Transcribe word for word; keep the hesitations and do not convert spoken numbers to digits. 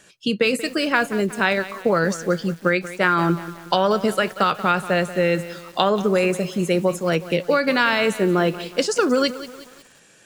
He basically has an entire course where he breaks down all of his like thought processes, all of the ways that he's able to like get organized, and like it's just a really